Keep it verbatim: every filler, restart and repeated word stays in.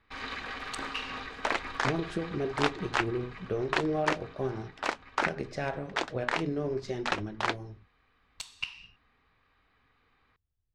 Mon cuk madit i kulu dong gingolo okono ka gicato wek ginong cente madwong.